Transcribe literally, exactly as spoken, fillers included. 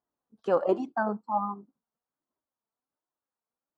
Kiểu editor cho